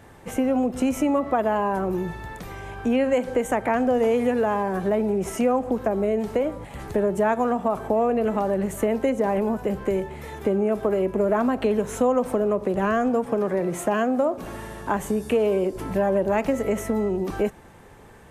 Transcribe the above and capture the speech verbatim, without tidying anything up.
Sirve muchísimo para ir este, sacando de ellos la, la inhibición justamente, pero ya con los jóvenes, los adolescentes, ya hemos este, tenido programas que ellos solos fueron operando, fueron realizando, así que la verdad que es un... Es